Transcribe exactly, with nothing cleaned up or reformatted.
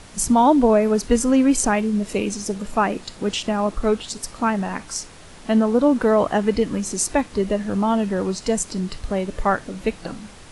The small boy was busily reciting the phases of the fight, which now approached its climax, and the little girl evidently suspected that her monitor was destined to play the part of victim.